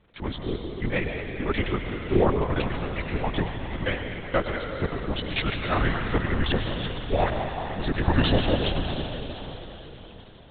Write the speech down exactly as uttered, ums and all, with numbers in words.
choice. You may liberty to or if you want to. You may. That's it. That's the force of the church. Counting the resources. Why? Because if you have resources.